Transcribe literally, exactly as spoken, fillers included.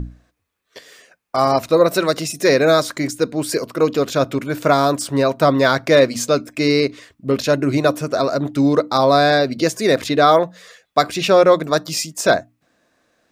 A v tom roce dva tisíce jedenáct v Quickstepu si odkroutil třeba Tour de France, měl tam nějaké výsledky, byl třeba druhý na Z L M Tour, ale vítězství nepřidal. Pak přišel rok dva tisíce